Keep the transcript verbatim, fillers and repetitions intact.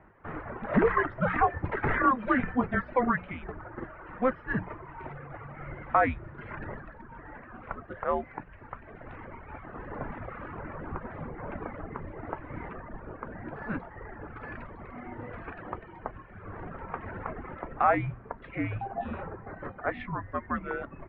You're late with this hurricane. What's this? Ice. What the hell? I K E. I should remember that.